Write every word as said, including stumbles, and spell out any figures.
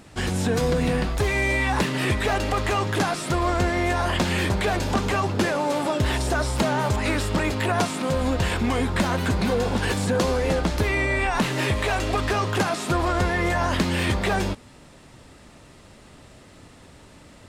Целуя ты, как бокал красного я, как бокал белого, состав из прекрасного. Мы как одно. Целуя ты, как бокал красного я, как...